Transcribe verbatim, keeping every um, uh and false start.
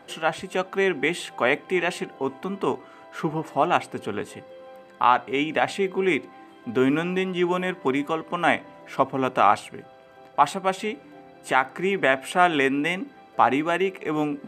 রাশিচক্রের বেশ কয়েকটি রাশির অত্যন্ত শুভ ফল আসতে চলেছে, আর এই রাশিগুলির দৈনন্দিন জীবনের পরিকল্পনায় সফলতা আসবে। পাশাপাশি চাকরি, ব্যবসা, লেনদেন, পারিবারিক এবং